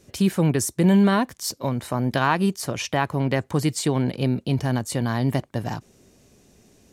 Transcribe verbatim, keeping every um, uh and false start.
Vertiefung des Binnenmarkts und von Draghi zur Stärkung der Position im internationalen Wettbewerb.